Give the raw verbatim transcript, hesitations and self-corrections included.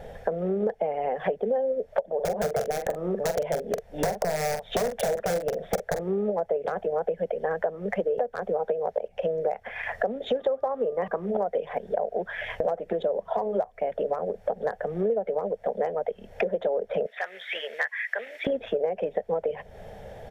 咁誒係點樣服務到佢哋咧？咁我哋係以一個小組嘅形式，咁我哋打電話俾佢哋啦，咁佢哋都打電話俾我哋傾嘅。咁小組方面咧，咁我哋係有我哋叫做康樂嘅電話活動啦。咁呢個電話活動咧，我哋叫佢做情深線啦。咁之前咧，其實我哋